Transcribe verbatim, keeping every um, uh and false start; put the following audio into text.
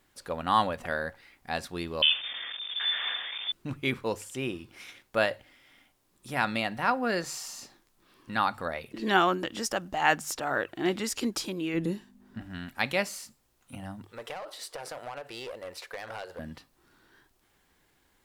what's going on with her, as we will we will see. But yeah, man, that was not great. No, just a bad start, and it just continued. Mm-hmm. I guess, you know, Miguel just doesn't want to be an Instagram husband.